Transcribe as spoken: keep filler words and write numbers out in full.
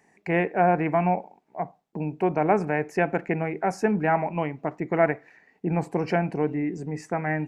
che arrivano appunto dalla Svezia, perché noi assembliamo, noi in particolare il nostro centro di smistamento